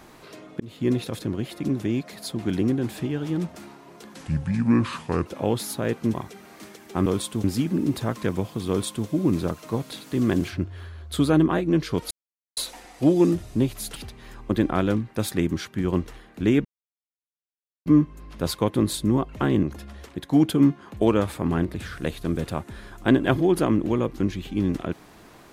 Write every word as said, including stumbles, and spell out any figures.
Bin ich hier nicht auf dem richtigen Weg zu gelingenden Ferien? Die Bibel schreibt Auszeiten. An sollst du am siebenten Tag der Woche sollst du ruhen, sagt Gott dem Menschen, zu seinem eigenen Schutz. Ruhen, nichts und in allem das Leben spüren. Leben, das Gott uns nur eint, mit gutem oder vermeintlich schlechtem Wetter. Einen erholsamen Urlaub wünsche ich Ihnen.